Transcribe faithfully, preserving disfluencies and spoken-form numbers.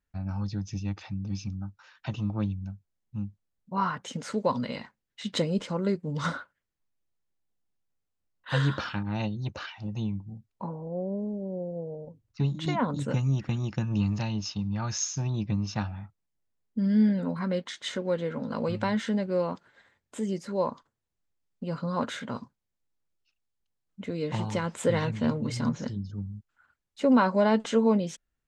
然后就直接啃就行了，还挺过瘾的。嗯，哇，挺粗犷的耶，是整一条肋骨吗？它一排一排肋骨，哦，就这一一样子。根一根一根连在一起，你要撕一根下来。嗯，我还没吃吃过这种的，我一般嗯，是那个自己做，也很好吃的，就也是哦，加孜你还然粉、五你你会香粉，自己做？就买回来之后你